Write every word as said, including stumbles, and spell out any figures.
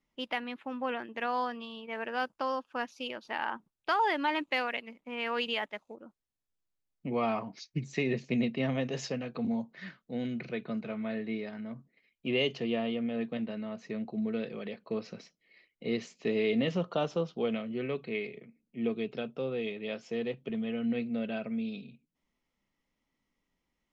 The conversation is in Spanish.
y también fue un bolondrón y de verdad todo fue así, o sea, todo de mal en peor en- eh, hoy día, te juro. Wow, sí, definitivamente suena como un recontra mal día, ¿no? Y de hecho ya, ya me doy cuenta, ¿no? Ha sido un cúmulo de varias cosas. Este, en esos casos, bueno, yo lo que, lo que trato de, de hacer es primero no ignorar mi,